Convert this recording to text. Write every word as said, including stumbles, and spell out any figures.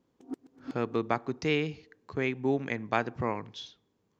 Herbal Bak Ku Teh Kueh Bom and Butter Prawns